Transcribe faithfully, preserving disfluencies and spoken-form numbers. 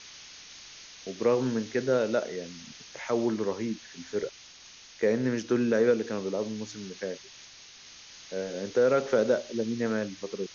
وبرغم من كده لا يعني تحول رهيب في الفرقة، كأن مش دول اللعيبة اللي كانوا بيلعبوا الموسم اللي فات. آه، انت ايه رايك في اداء لامين يامال الفترة دي؟